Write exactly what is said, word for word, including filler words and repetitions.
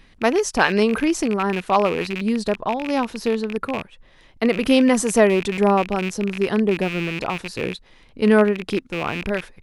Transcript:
By this time the increasing line of followers had used up all the officers of the court, and it became necessary to draw upon some of the under-government officers in order to keep the line perfect.